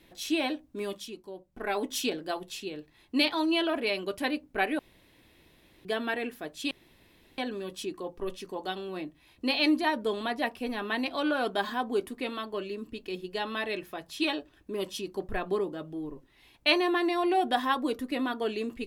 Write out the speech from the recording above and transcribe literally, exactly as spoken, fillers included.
Chiel miochiko prauchiel gauchiel. Ne ong'ielo riengo tarik prario gamarel fachiel miochiko prochiko gang'wen. Ne en jadhong' ma ja Kenya mane oloyo dhahabu e tuke mag Olympic e higa mar elfu achiel miochiko praboro gaboro. En ema ne oloyo dhahabu e tuke mag Olympic